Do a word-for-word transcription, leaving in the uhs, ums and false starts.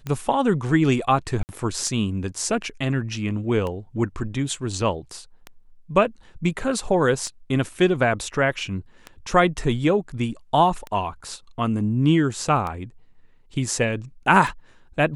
The father Greeley ought to have foreseen that such energy and will would produce results. But because Horace, in a fit of abstraction, tried to yoke the off ox on the near side, he said, "Ah, that